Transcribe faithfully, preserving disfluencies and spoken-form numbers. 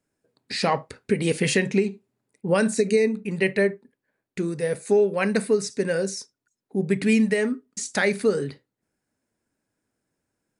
shop pretty efficiently. Once again, indebted to their four wonderful spinners who between them stifled